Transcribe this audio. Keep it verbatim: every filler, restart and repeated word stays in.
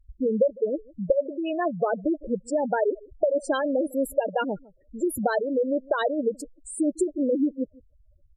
ਕੇਂਦਰ ਤੋਂ ਬੈੱਡ ਦੇ ਇਹਨਾਂ ਵਾਧੂ ਖਰਚਿਆਂ ਬਾਰੇ ਪਰੇਸ਼ਾਨ ਮਹਿਸੂਸ ਕਰਦਾ ਹਾਂ, ਜਿਸ ਬਾਰੇ ਮੈਨੂੰ ਤਾਰੇ ਵਿੱਚ ਸੂਚਿਤ ਨਹੀਂ ਕੀਤਾ।